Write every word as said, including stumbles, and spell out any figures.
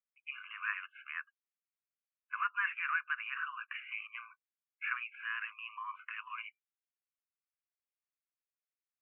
и разливают свет. А вот наш герой подъехал к сеням, швейцара мимо он стрелой.